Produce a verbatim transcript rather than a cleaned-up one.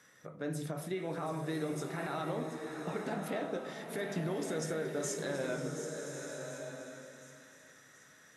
wenn sie Verpflegung haben will und so, keine Ahnung. Und dann fährt, fährt die los, dass, dass ähm,